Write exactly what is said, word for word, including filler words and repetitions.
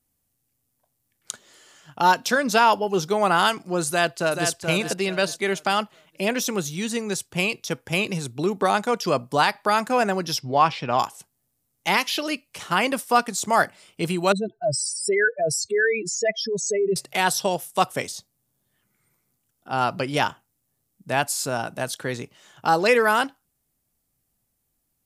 Uh, turns out what was going on was that uh, this paint uh, that the investigators found, Anderson was using this paint to paint his blue Bronco to a black Bronco and then would just wash it off. Actually kind of fucking smart if he wasn't a, ser- a scary sexual sadist asshole fuckface. Uh, but yeah, that's uh, that's crazy. Uh, later on,